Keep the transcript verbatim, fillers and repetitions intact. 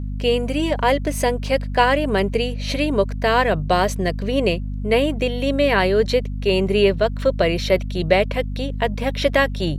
केंद्रीय अल्पसंख्यक कार्य मंत्री श्री मुख्तार अब्बास नकवी ने नई दिल्ली में आयोजित केंद्रीय वक्फ परिषद की बैठक की अध्यक्षता की।